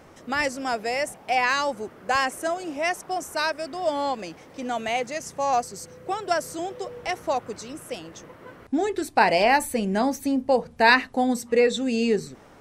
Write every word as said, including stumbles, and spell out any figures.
Mais uma vez, é alvo da ação irresponsável do homem, que não mede esforços quando o assunto é foco de incêndio. Muitos parecem não se importar com os prejuízos.